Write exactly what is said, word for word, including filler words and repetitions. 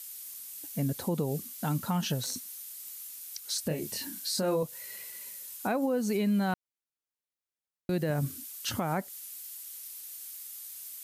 in a total unconscious state. So I was in a good uh, track.